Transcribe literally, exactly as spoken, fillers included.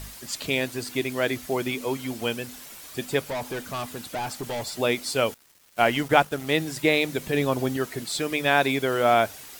It's Kansas getting ready for the O U women to tip off their conference basketball slate. So uh, you've got the men's game, depending on when you're consuming that, either uh,